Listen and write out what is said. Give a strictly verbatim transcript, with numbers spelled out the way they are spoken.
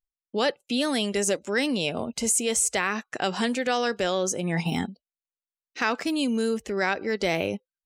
What feeling does it bring you to see a stack of one hundred dollar bills in your hand? How can you move throughout your day